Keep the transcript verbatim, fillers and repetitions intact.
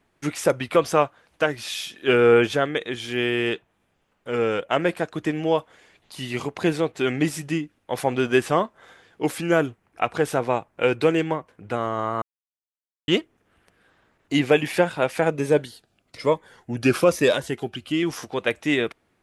Je veux qu'il s'habille comme ça. Tac, j- euh, j'ai un, me- j'ai, euh, un mec à côté de moi qui représente euh, mes idées en forme de dessin. Au final, après, ça va euh, dans les mains d'un et il va lui faire euh, faire des habits. Tu vois? Ou des fois, c'est assez compliqué, ou faut contacter. euh,